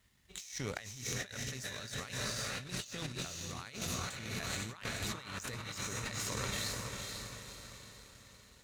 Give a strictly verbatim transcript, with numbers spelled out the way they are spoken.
Make sure, and he's set a place for us, right? Make sure we arrive, we have the right place that is prepared for us.